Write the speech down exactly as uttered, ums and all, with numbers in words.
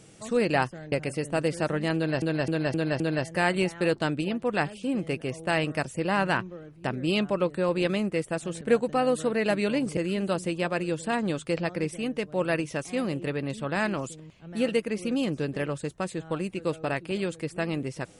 Venezuela, que se está desarrollando en las, en las, en las, en las, en las calles, pero también por la gente que está encarcelada, también por lo que obviamente está preocupado sobre la violencia, cediendo hace ya varios años, que es la creciente polarización entre venezolanos y el decrecimiento entre los espacios políticos para aquellos que están en desacuerdo.